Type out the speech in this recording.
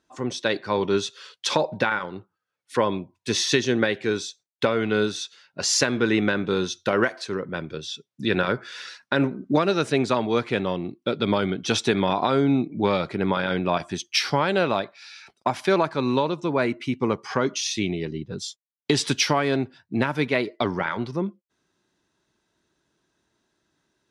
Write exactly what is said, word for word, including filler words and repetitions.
from stakeholders, top down from decision makers, donors, assembly members, directorate members, you know. And one of the things I'm working on at the moment, just in my own work and in my own life, is trying to like, I feel like a lot of the way people approach senior leaders is to try and navigate around them.